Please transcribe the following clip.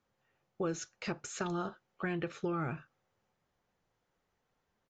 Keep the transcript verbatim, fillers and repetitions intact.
Was Capsella grandiflora.